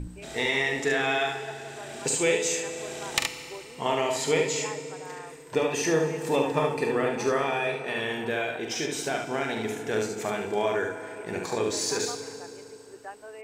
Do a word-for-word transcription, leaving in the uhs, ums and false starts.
and uh, a switch, on-off switch. Though the SureFlow pump can run dry, and uh, it should stop running if it doesn't find water in a closed system.